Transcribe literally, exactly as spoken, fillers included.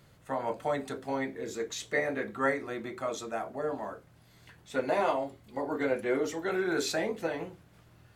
from a point to point is expanded greatly because of that wear mark. So now what we're going to do is we're going to do the same thing